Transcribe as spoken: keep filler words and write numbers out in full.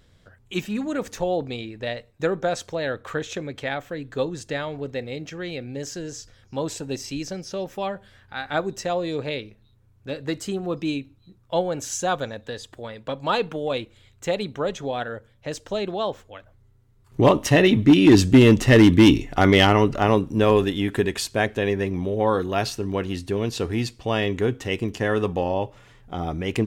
If you would have told me that their best player, Christian McCaffrey, goes down with an injury and misses most of the season so far, I, I would tell you, hey, the, the team would be oh and seven at this point. But my boy, Teddy Bridgewater, has played well for them. Well, Teddy B is being Teddy B. I mean, I don't I don't know that you could expect anything more or less than what he's doing. So he's playing good, taking care of the ball, uh, making